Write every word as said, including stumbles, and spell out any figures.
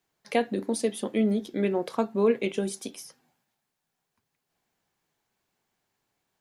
Arcade de conception unique mêlant trackball et joysticks.